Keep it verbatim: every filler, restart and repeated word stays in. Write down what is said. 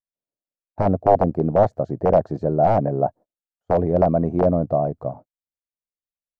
Hän kuitenkin vastasi teräksisellä äänellä, se oli elämäni hienointa aikaa.